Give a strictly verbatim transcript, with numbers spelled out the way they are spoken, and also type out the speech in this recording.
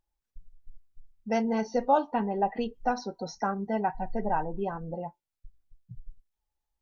Venne sepolta nella cripta sottostante la cattedrale di Andria.